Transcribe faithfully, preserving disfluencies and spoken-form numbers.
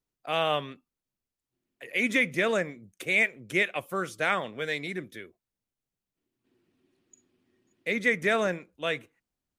Um, A J Dillon can't get a first down when they need him to. A J Dillon, like,